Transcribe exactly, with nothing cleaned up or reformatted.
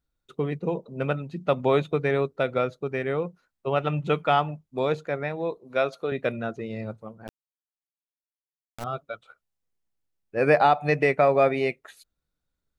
को भी तो मतलब जितना बॉयज को दे रहे हो उतना गर्ल्स को दे रहे हो, तो मतलब जो काम बॉयज कर रहे हैं वो गर्ल्स को भी करना चाहिए मतलब। हाँ कर, जैसे आपने देखा होगा अभी एक